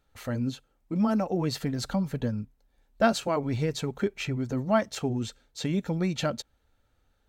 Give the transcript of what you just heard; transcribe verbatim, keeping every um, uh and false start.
friends, we might not always feel as confident. That's why we're here to equip you with the right tools so you can reach out to